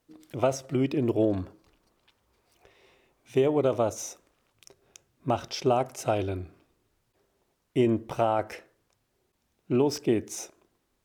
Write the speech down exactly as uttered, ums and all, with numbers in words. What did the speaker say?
Was blüht in Rom? Wer oder was macht Schlagzeilen in Prag? Los geht's!